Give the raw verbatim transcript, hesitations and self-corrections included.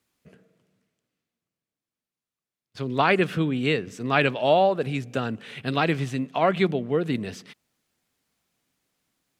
So in light of who he is, in light of all that he's done, in light of his inarguable worthiness,